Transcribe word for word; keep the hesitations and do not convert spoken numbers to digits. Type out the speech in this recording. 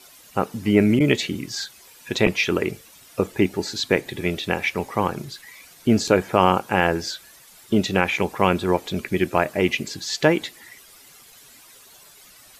uh, the immunities, potentially, of people suspected of international crimes, insofar as international crimes are often committed by agents of state,